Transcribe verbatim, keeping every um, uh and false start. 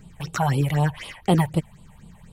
القاهرة. أنا